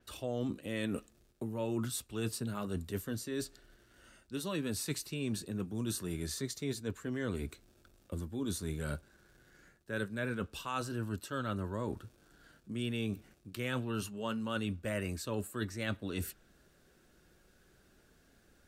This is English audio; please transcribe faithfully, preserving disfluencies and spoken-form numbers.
home and road splits and how the difference is. There's only been six teams in the Bundesliga, six teams in the Premier League of the Bundesliga that have netted a positive return on the road, meaning gamblers won money betting. So, for example, if